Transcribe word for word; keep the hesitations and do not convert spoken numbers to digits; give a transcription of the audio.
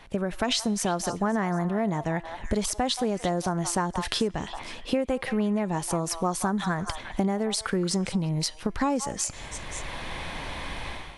They refresh themselves at one island or another, but especially at those on the south of Cuba. Here they careen their vessels, while some hunt, and others cruise in canoes for prizes.